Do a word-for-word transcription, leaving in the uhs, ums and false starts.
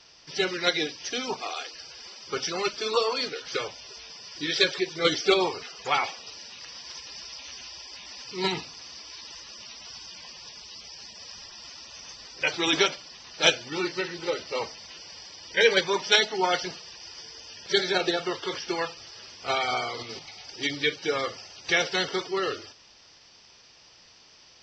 The temperature not getting too high, but you don't want it too low either. So you just have to get to know your stove. Wow. Mmm. That's really good. That's really freaking good. So anyway, folks, thanks for watching. Check us out at the Outdoor Cook Store. Um, you can get uh, cast iron cookware.